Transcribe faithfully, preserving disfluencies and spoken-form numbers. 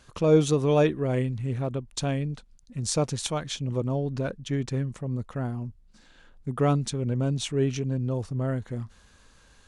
close of the late reign he had obtained, in satisfaction of an old debt due to him from the Crown, the grant of an immense region in North America.